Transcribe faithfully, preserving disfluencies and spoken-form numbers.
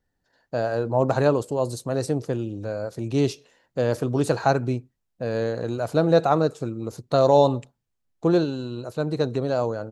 آه، الموارد البحريه الاسطول قصدي اسماعيل ياسين في ال- في الجيش، آه، في البوليس الحربي، آه، الافلام اللي هي اتعملت في ال- في الطيران. كل الافلام دي كانت جميله قوي يعني.